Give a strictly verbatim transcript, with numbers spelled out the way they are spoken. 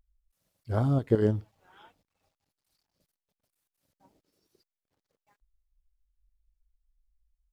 Ah, qué bien.